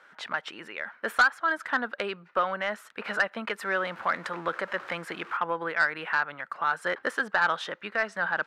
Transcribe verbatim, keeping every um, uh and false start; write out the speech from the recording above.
much, much easier. This last one is kind of a bonus because I think it's really important to look at the things that you probably already have in your closet. This is Battleship. You guys know how to